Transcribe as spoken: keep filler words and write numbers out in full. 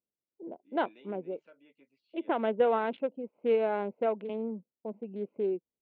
N E não, nem mas nem eu sabia que existia. então, mas eu acho que se a se alguém conseguisse